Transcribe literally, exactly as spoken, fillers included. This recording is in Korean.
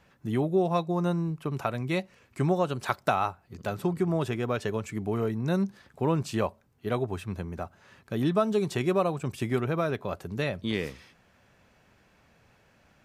근데 요거하고는 좀 다른 게 규모가 좀 작다. 일단 소규모 재개발, 재건축이 모여있는 그런 지역이라고 보시면 됩니다. 그러니까 일반적인 재개발하고 좀 비교를 해봐야 될 것 같은데 예.